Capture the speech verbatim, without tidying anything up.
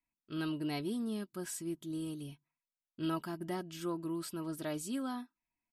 На мгновение посветлели. Но когда Джо грустно возразила,